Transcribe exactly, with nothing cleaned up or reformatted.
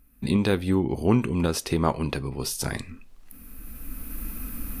Interview rund um das Thema Unterbewusstsein.